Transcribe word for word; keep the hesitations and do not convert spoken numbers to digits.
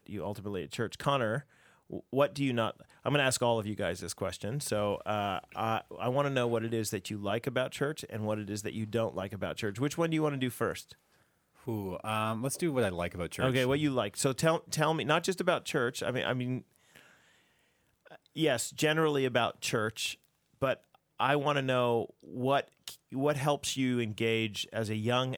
you ultimately at church. Connor, what do you not... I'm going to ask all of you guys this question. So uh, I, I want to know what it is that you like about church and what it is that you don't like about church. Which one do you want to do first? Ooh, um, let's do what I like about church. Okay, what you like. So tell tell me, not just about church. I mean, I mean, yes, generally about church, but I want to know what what helps you engage as a young